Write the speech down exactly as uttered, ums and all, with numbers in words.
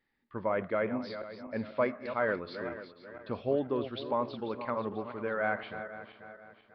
provide guidance, and fight tirelessly to hold those responsible accountable for their actions.